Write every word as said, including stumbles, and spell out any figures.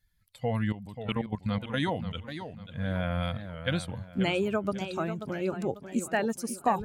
tar jobb och tar robotarna våra jobb. Eh, är det så? Nej, robotar tar inte våra jobb. Istället så skapar